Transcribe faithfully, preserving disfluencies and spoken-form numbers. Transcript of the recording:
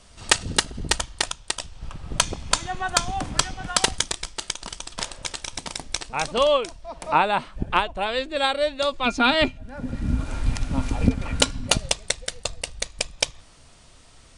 Azul, a, la, a través de la red no pasa, ¿eh?